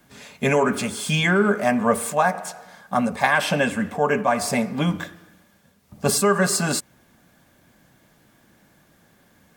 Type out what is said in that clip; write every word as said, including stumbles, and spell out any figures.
in order to hear and reflect on the Passion as reported by Saint Luke. The services